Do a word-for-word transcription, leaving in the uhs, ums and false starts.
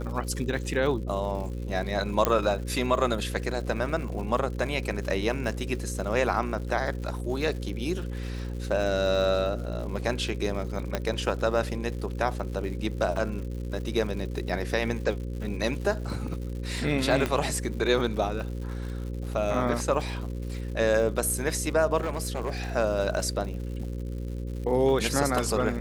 انا رحت اسكندريه كتير قوي. اه يعني المره لا في مره انا مش فاكرها تماما، والمره التانية كانت ايام نتيجه الثانويه العامه بتاعت اخويا الكبير، فما كانش جا- ما كان- ما كانش وقتها بقى في النت وبتاع، فانت بتجيب بقى النتيجه من الت... يعني فاهم انت من امتى. مش امم عارف اروح اسكندريه من بعدها، اه. فنفسي اروح. آه بس نفسي بقى بره مصر اروح آه اسبانيا. اوه، نفسي اشمعنى استقر. اسبانيا؟